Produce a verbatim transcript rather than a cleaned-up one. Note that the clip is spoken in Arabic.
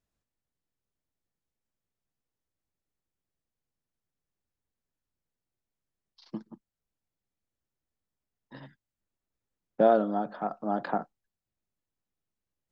فعلا معاك حق، معاك حق.